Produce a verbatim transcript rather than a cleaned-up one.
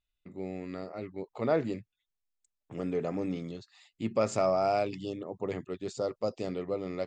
alguna, algo, con alguien cuando éramos niños y pasaba alguien, o por ejemplo yo estaba pateando el balón en la